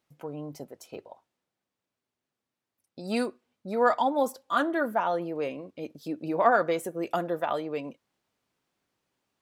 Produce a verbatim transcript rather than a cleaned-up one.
bringing to the table. You you are almost undervaluing, you, you are basically undervaluing